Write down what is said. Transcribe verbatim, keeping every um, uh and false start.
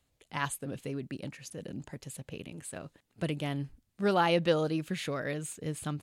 ask them if they would be interested in participating. So, but again, reliability for sure is is something